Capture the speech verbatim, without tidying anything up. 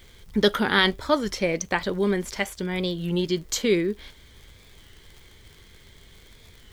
the Quran posited that a woman's testimony, you needed two,